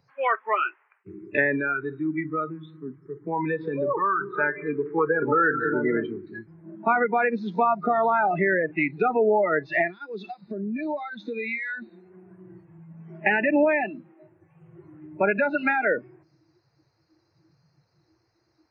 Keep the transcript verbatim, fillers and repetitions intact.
forefront. And uh, the Doobie Brothers for performing this, and the Birds, actually, before that. The Birds are the original. Hi, everybody. This is Bob Carlisle here at the Dove Awards, and I was up for New Artist of the Year, and I didn't win. But it doesn't matter.